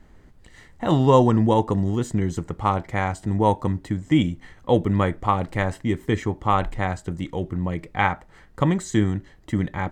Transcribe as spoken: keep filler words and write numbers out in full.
Hello and welcome, listeners of the podcast, and welcome to the Open Mic Podcast, the official podcast of the Open Mic app, coming soon to an app